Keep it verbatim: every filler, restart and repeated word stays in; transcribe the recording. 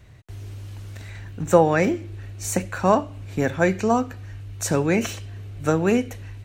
Ddoe, sico, hirhoedlog, tywyll, fywyd,